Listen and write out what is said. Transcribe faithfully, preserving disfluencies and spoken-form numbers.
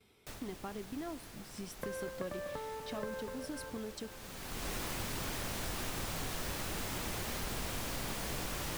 Ne pare bine, au zis țesătorii și au început să spună ce